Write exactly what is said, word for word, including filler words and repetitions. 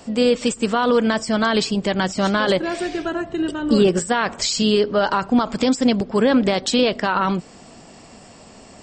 de festivaluri naționale și internaționale. Exact. Și uh, acum putem să ne bucurăm de aceea că am